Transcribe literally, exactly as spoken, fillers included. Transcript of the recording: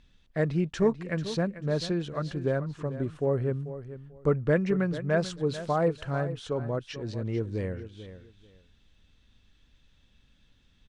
And he took and sent messes unto them from before him, but Benjamin's mess was five times so much as any of theirs.